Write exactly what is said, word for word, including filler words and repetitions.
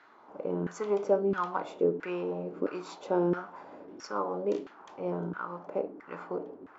Yeah. So they tell me how much to pay for each child. So I will make, yeah, I will pack the food.